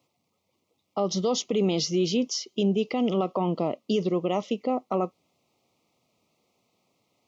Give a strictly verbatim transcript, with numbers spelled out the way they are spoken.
Els dos primers dígits indiquen la conca hidrogràfica a la